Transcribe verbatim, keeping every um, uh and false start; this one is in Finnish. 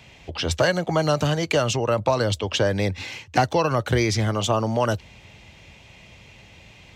Ennen kuin mennään tähän Ikean suureen paljastukseen, niin tämä koronakriisihän on saanut monet